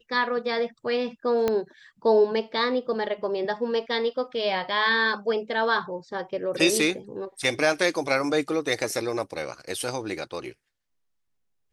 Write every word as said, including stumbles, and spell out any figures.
carro ya después con, con un mecánico, me recomiendas un mecánico que haga buen trabajo, o sea, que lo Sí, revise. sí. Uno- Siempre antes de comprar un vehículo tienes que hacerle una prueba. Eso es obligatorio.